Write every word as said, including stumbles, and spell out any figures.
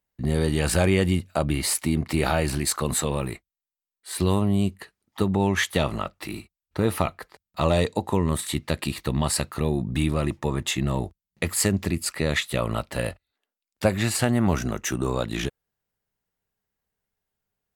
Nevedia zariadiť, aby s tým tí hajzli skoncovali. Slovník to bol šťavnatý, to je fakt, ale aj okolnosti takýchto masakrov bývali poväčšinou excentrické a šťavnaté, takže sa nemožno čudovať, že